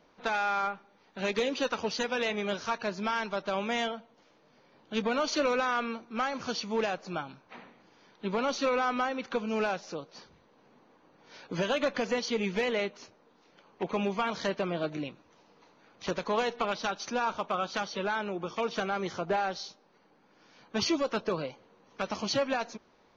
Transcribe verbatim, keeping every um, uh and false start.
את הרגעים שאתה חושב עליהם ממרחק הזמן ואתה אומר, ריבונו של עולם, מה הם חשבו לעצמם? ריבונו של עולם, מה הם התכוונו לעשות? ורגע כזה של איוולת הוא כמובן חטא המרגלים. כשאתה קורא את פרשת שלח, הפרשה שלנו, בכל שנה מחדש, ושוב אתה תוהה, ואתה חושב לעצמך,